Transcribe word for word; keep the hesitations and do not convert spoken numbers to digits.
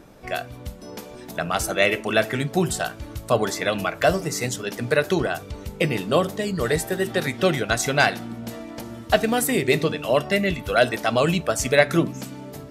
La masa de aire polar que lo impulsa favorecerá un marcado descenso de temperatura en el norte y noreste del territorio nacional, además de evento de norte en el litoral de Tamaulipas y Veracruz.